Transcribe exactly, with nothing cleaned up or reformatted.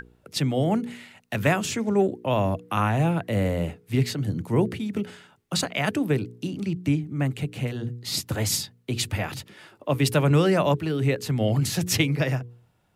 til morgen, erhvervspsykolog og ejer af virksomheden Grow People, og så er du vel egentlig det, man kan kalde stressekspert. Og hvis der var noget, jeg oplevede her til morgen, så tænker jeg,